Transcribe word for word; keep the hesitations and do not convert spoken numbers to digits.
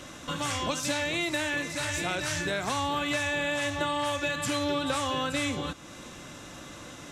حسین سجده های ناب طولانی